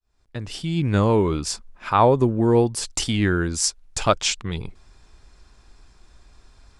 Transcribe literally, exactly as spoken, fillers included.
And He knows how the world's tears touched me.